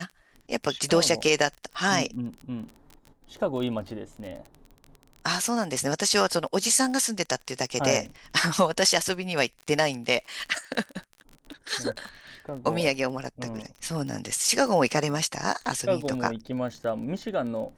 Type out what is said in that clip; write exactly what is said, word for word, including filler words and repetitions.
やっぱ自動車系だった。はい。うんうんうん。シカゴいい街ですね。ああ、そうなんですね。私はそのおじさんが住んでたっていうだけで、はい。あの、私遊びには行ってないんで、ねシカお土ゴ、産をもらっうたぐらい。ん。そうなんです。シカゴも行かれました？シ遊びカにとゴもか。行きました。ミシガンの